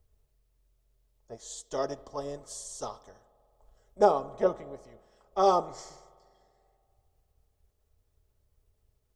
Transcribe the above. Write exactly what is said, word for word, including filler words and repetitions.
They started playing soccer. No, I'm joking with you. Um,